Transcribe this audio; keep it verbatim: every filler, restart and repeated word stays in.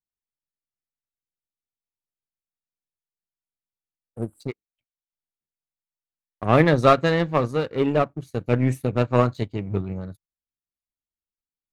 Şey, aynen zaten en fazla elli altmış sefer yüz sefer falan çekebiliyordun yani.